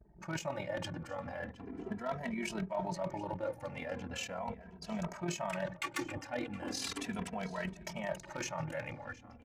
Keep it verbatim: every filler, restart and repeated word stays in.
push on the edge of the drum head. The drum head usually bubbles up a little bit from the edge of the shell, so I'm going to push on it and tighten this to the point where I can't push on it anymore.